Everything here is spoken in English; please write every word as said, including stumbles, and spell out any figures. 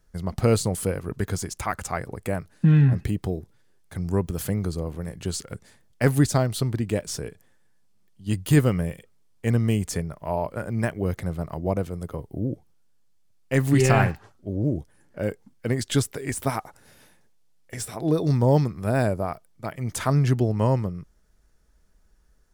is my personal favourite because it's tactile again, mm. and people can rub the fingers over, and it just every time somebody gets it, you give them it in a meeting or a networking event or whatever, and they go, ooh, every yeah. time, ooh, uh, and it's just it's that it's that little moment there, that that intangible moment